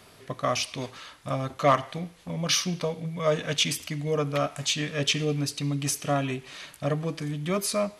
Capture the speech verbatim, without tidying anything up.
пока что карту маршрута очистки города, очередности магистралей. Работа ведется.